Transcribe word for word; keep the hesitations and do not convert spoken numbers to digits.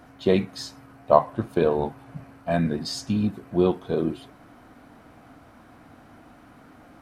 Jakes, Doctor Phil, and the Steve Wilkos